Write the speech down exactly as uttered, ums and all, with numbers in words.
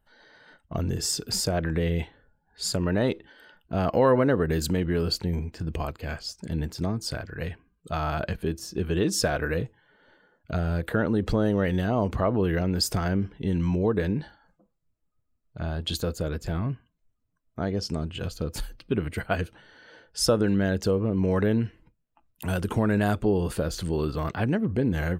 on this Saturday summer night, uh, or whenever it is. Maybe you're listening to the podcast and it's not Saturday. Uh, if it's if it is Saturday, uh, currently playing right now, probably around this time in Morden, uh, just outside of town. I guess not just outside. It's a bit of a drive. Southern Manitoba, Morden. Uh, the Corn and Apple Festival is on. I've never been there.